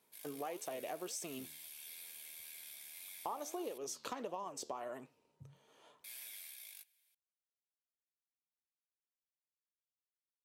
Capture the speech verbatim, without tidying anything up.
and lights I had ever seen. Honestly, it was kind of awe-inspiring.